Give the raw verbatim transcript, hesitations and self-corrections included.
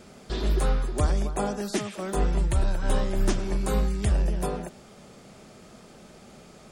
Why are they suffering? Why?